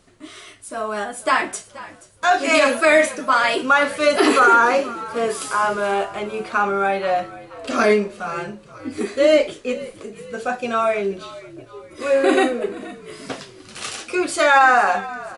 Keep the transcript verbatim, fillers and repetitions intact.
So uh, start. Start. Okay. With your first buy. My first buy, because I'm a, a new Kamen Rider dying fan. Look, it's, it's the fucking orange. Woo! Kuta!